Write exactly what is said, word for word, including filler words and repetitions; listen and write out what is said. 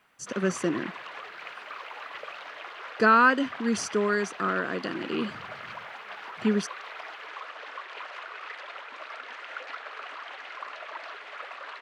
of a sinner. God restores our identity. He restores